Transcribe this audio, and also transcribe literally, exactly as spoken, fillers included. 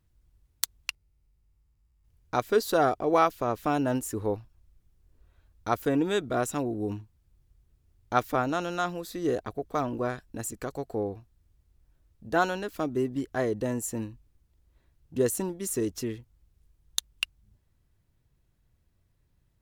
Afasu a ɔwɔ afaafa anan si hɔ. Afaanu ebaasa wowɔ mu. Afaanan no n'ahosu yɛ akokɔ angua na sika kɔkɔɔ. Dan no ne fa beebi ayɛ dansin. Duasin bi si ekyir.